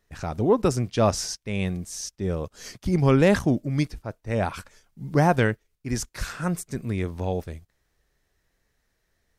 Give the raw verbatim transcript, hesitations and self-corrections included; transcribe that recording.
The world doesn't just stand still. Rather, it is constantly evolving.